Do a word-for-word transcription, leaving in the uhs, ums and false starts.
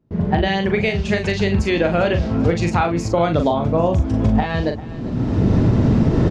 And then we can transition to the hood, which is how we score on the long goals. And